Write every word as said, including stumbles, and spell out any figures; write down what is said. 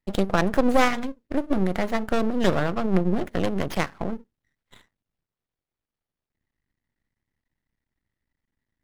cái quán cơm rang ấy, lúc mà người ta rang cơm ấy, lửa nó còn bùng hết cả lên cả chảo ấy.